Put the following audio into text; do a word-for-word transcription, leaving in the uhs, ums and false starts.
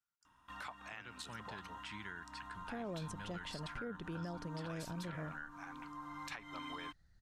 It appointed Jeter to compact Carolyn's objection appeared to be melting away under her.